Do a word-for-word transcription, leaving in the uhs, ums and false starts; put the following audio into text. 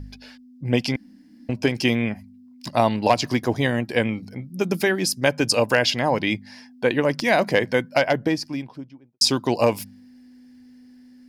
making thinking um, logically coherent, and, and the, the various methods of rationality that you're like, yeah, okay, that I, I basically include you in the circle of